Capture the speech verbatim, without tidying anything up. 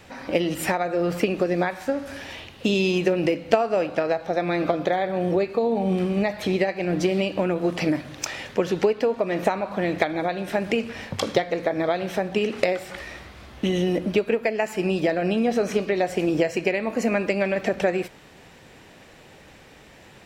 el sábado cinco de marzo, y donde todos y todas podamos encontrar un hueco, una actividad que nos llene o nos guste más. Por supuesto, comenzamos con el carnaval infantil, ya que el carnaval infantil es, yo creo que es la semilla, los niños son siempre la semilla. Si queremos que se mantengan nuestras tradiciones